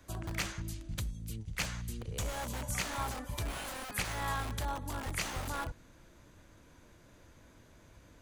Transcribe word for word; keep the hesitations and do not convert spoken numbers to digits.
Every time I feel down, don't wanna tell my